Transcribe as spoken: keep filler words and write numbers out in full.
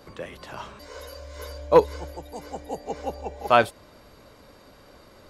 Data. Oh. Five.